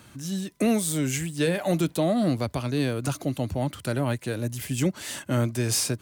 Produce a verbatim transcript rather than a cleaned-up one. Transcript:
onze juillet, en deux temps, on va parler d'art contemporain tout à l'heure avec la diffusion de cette